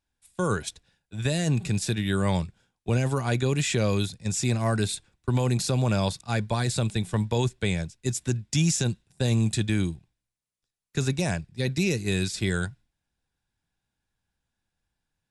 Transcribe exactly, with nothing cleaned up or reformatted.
first, then consider your own. Whenever I go to shows and see an artist promoting someone else, I buy something from both bands. It's the decent thing to do. Because again, the idea is here,